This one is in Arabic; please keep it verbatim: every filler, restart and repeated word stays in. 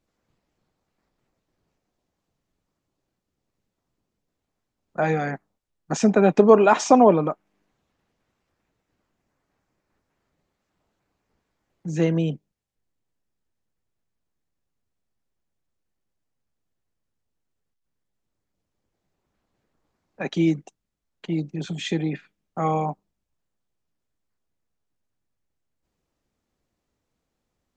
ايوه ايوه. بس انت تعتبره الاحسن ولا لا؟ زي مين؟ اكيد. اكيد يوسف الشريف. اه.